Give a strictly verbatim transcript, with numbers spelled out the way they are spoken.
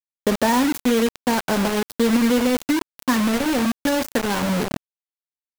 The band's lyrics are about human relations, family, and their surroundings.